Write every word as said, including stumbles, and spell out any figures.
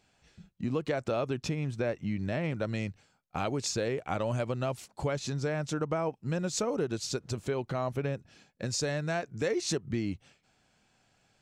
You look at the other teams that you named, I mean, I would say I don't have enough questions answered about Minnesota to to feel confident in saying that they should be